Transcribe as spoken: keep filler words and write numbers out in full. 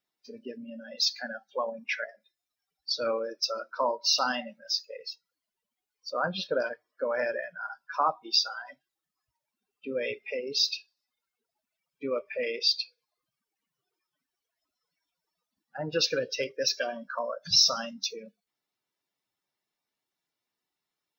to give me a nice kind of flowing trend. So it's uh, called sine in this case. So I'm just going to go ahead and uh, copy sine, do a paste, do a paste. I'm just going to take this guy and call it sine two.